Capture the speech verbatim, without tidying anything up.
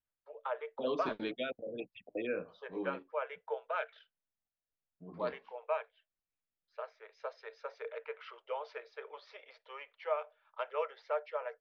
pour aller combattre. Au Sénégal, au Sénégal oui. pour aller combattre. Oui. Pour aller combattre. Ça, c'est ça, c'est ça, c'est quelque chose. Donc, c'est aussi historique. Tu as, en dehors de ça, tu as la